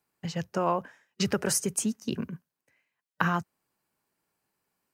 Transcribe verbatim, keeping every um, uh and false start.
že to, že to prostě cítím. A